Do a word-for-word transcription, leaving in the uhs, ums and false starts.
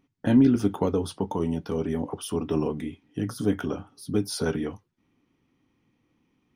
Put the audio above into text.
Emil wykładał spokojnie teorię absurdologii, jak zwykle, zbyt serio.